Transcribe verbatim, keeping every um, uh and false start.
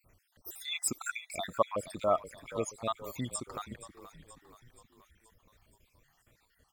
Viel zu krank einfach, was du da ausgerissen hast. Viel zu krank.